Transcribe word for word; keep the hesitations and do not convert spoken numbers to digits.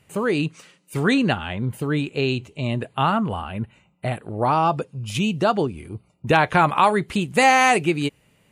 three, three nine three eight and online at rob g w dot com. I'll repeat that. I'll give you